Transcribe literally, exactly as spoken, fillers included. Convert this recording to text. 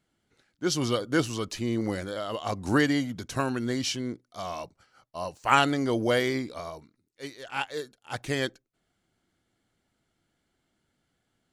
This was a this was a team win, a, a gritty determination, uh, uh, finding a way. Um, I, I I can't